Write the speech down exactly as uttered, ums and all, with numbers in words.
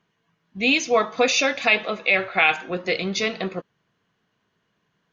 These were pusher type of aircraft with the engine and propeller.